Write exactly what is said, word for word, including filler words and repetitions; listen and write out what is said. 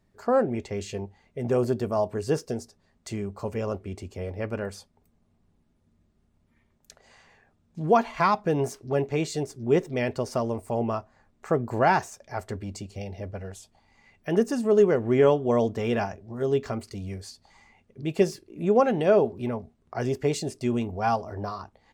current mutation in those that develop resistance to covalent B T K inhibitors. What happens when patients with mantle cell lymphoma progress after B T K inhibitors? And this is really where real-world data really comes to use, because you want to know, you know, are these patients doing well or not?